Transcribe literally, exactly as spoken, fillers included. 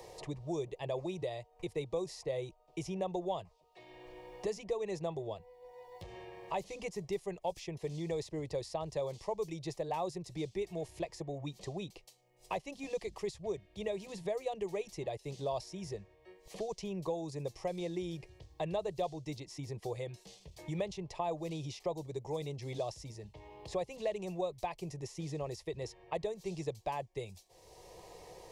with Wood and are we there? If they both stay, is he number one? Does he go in as number one? I think it's a different option for Nuno Espirito Santo and probably just allows him to be a bit more flexible week to week. I think you look at Chris Wood, you know, he was very underrated, I think, last season. fourteen goals in the Premier League, another double-digit season for him. You mentioned Ty Winnie, he struggled with a groin injury last season. So I think letting him work back into the season on his fitness, I don't think is a bad thing.